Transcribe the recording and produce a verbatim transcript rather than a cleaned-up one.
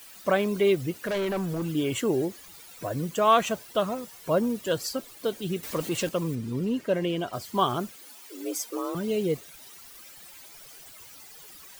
Prime day विक्रयणं मूल्येषु पञ्चाशत्तः पञ्चसप्ततिः प्रतिशतं न्यूनीकरणेन अस्मान् विस्माययति।